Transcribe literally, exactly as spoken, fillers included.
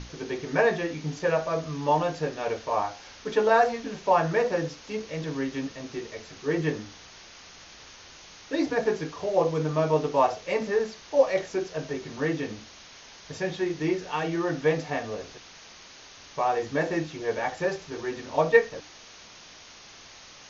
To the Beacon Manager, you can set up a monitor notifier, which allows you to define methods did enter region and did exit region. These methods are called when the mobile device enters or exits a Beacon region. Essentially, these are your event handlers. Via these methods, you have access to the region object